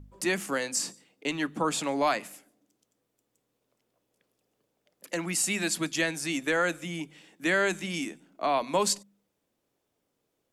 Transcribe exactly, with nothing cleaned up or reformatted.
difference in your personal life. And we see this with Gen Z. They're the, they're the uh, most